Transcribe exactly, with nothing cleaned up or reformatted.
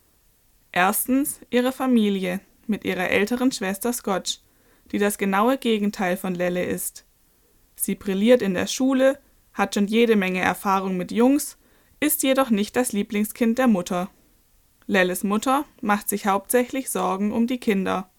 Erstens ihre Familie mit ihrer älteren Schwester Scotch, die das genaue Gegenteil von Lelle ist. Sie brilliert in der Schule, hat schon jede Menge Erfahrung mit Jungs, ist jedoch nicht das Lieblingskind der Mutter. Lelles Mutter macht sich hauptsächlich Sorgen um die Kinder.